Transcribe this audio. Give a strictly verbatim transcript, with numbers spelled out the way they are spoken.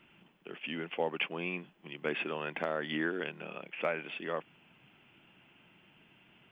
they're few and far between when you base it on an entire year, and uh, excited to see our